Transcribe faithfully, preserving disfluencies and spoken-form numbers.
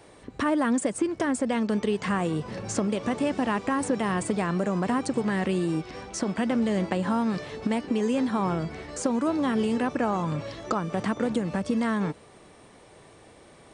ภายหลังเสร็จสิ้นการแสดงดนตรีไทยสมเด็จพระเทพรัตนราชสุดาสยามบรมราชกุมารีทรงพระดำเนินไปห้องแมคมิลเลียนฮอลล์ทรงร่วมงานเลี้ยงรับรองก่อนประทับรถยนต์พระที่นั่ง